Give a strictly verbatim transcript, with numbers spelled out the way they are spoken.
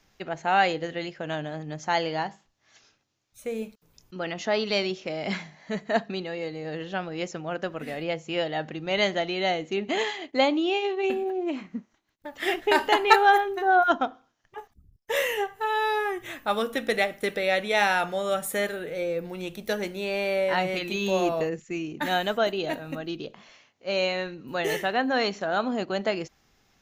qué pasaba y el otro le dijo, no, no, no salgas. Sí. Bueno, yo ahí le dije a mi novio, le digo, yo ya me hubiese muerto porque habría sido la primera en salir a decir, ¡la nieve! ¡Está nevando! Ay, a vos te, pe- te pegaría a modo hacer eh, muñequitos de nieve, tipo... Angelito, sí. No, no podría, me moriría. Eh, bueno, sacando eso, hagamos de cuenta que